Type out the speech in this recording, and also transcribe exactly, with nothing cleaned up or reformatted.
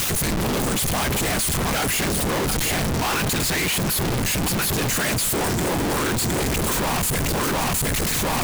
delivers podcast production, growth, and monetization solutions to transform your words into profit, profit, profit.